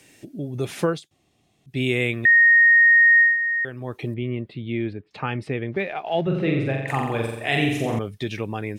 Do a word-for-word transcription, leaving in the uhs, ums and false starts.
The first being and more convenient to use, it's time saving, all the things that come with any form of digital money.